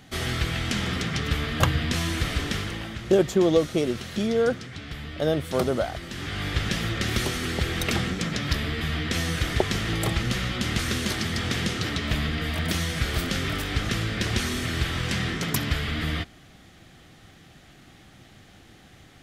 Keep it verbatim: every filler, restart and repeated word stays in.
The other two are located here and then further back.